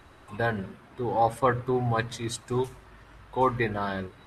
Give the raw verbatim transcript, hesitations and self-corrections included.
Then, to offer too much is to court denial.